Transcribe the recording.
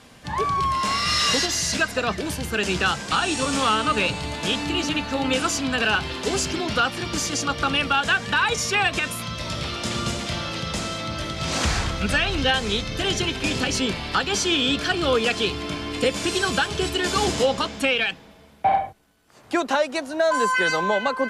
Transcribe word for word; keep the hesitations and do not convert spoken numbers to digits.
今年しがつから放送されていたアイドルの穴で日テレジェニックを目指しながら惜しくも脱落してしまったメンバーが大集結。全員が日テレジェニックに対し激しい怒りを抱き、鉄壁の団結力を誇っている。今日対決なんですけれども、まあ、こちら